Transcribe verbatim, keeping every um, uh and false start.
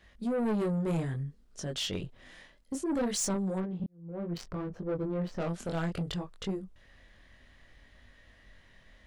"You are a young man," said she. "Isn't there someone here more responsible than yourself that I can talk to?"